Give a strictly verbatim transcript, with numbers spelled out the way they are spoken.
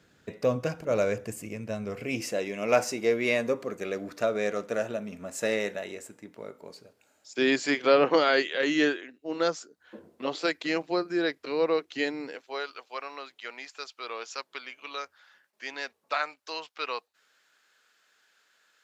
tontas, pero a la vez te siguen dando risa y uno las sigue viendo porque le gusta ver otras la misma escena y ese tipo de cosas. Sí, sí, claro, hay, hay unas, no sé quién fue el director o quién fue, fueron los guionistas, pero esa película tiene tantos, pero